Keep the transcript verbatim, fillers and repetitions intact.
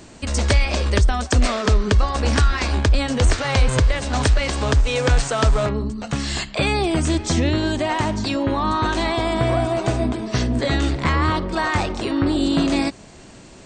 Today, there's no tomorrow. Leave all behind in this place. There's no space for fear or sorrow. Is it true that you want it? Then act like you mean it.